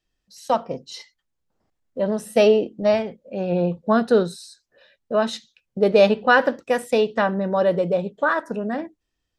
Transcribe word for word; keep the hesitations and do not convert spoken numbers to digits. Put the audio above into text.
socket. Eu não sei, né, é, quantos. Eu acho que D D R quatro, porque aceita a memória D D R quatro, né?